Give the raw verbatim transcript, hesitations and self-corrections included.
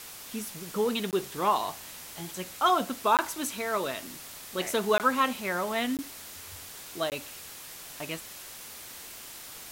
he's going into withdrawal. And it's like, oh, the box was heroin. Like, right. So whoever had heroin, like, I guess